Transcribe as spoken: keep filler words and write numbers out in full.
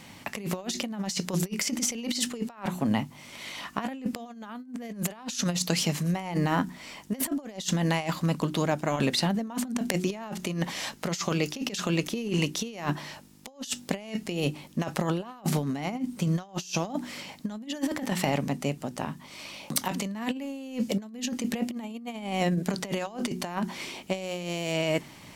ακριβώς και να μας υποδείξει τις ελλείψεις που υπάρχουν. Άρα λοιπόν, αν δεν δράσουμε στοχευμένα, δεν θα μπορέσουμε να έχουμε κουλτούρα πρόληψης. Αν δεν μάθουν τα παιδιά από την προσχολική και σχολική ηλικία πώς πρέπει να προλάβουμε την νόσο, νομίζω δεν θα καταφέρουμε τίποτα. Απ' την άλλη, νομίζω ότι πρέπει να είναι προτεραιότητα ε,